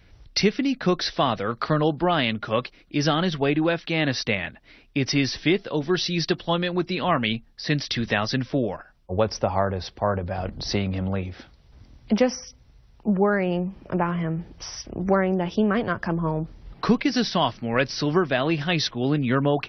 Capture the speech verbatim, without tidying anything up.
Tiffany Cook's father, Colonel Brian Cook, is on his way to Afghanistan. It's his fifth overseas deployment with the Army since two thousand four. What's the hardest part about seeing him leave? Just worrying about him, worrying that he might not come home. Cook is a sophomore at Silver Valley High School in Yermoke,